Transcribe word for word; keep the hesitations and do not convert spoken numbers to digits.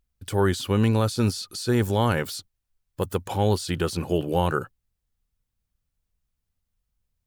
Mandatory swimming lessons save lives, but the policy doesn't hold water.